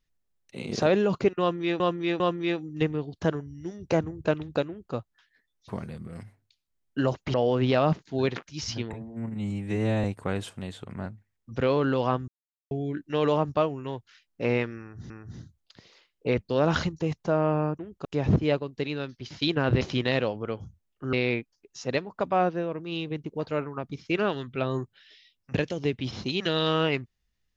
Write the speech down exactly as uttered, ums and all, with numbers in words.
Eh, ¿Sabes los que no a mí, no a mí, no a mí no me gustaron nunca, nunca, nunca, nunca? ¿Cuál es, bro? Los pi- lo odiaba No fuertísimo. tengo ni idea de cuáles son esos, man. Bro, Logan Paul, no, Logan Paul, no. Em, eh, toda la gente está nunca que hacía contenido en piscinas de cinero, bro. Eh, ¿seremos capaces de dormir veinticuatro horas en una piscina? O en plan, retos de piscina,